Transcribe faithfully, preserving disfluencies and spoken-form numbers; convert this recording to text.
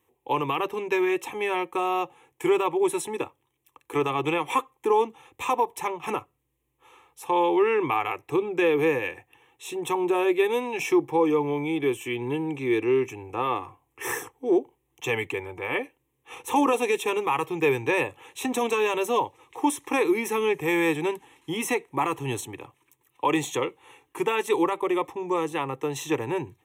어느 마라톤 대회에 참여할까 들여다보고 있었습니다. 그러다가 눈에 확 들어온 팝업 창 하나. 서울 마라톤 대회. 신청자에게는 슈퍼 영웅이 될 수 있는 기회를 준다. 오, 재밌겠는데? 서울에서 개최하는 마라톤 대회인데 신청자에 한해서 코스프레 의상을 대여해주는 이색 마라톤이었습니다. 어린 시절 그다지 오락거리가 풍부하지 않았던 시절에는